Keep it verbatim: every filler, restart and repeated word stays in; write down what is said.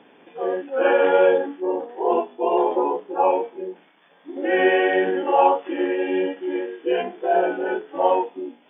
Laufen,